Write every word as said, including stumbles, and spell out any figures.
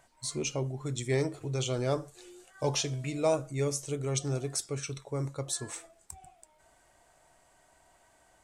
Usłyszał głuchy dźwięk uderzenia, okrzyk Billa i ostry, groźny ryk spośród kłębka psów.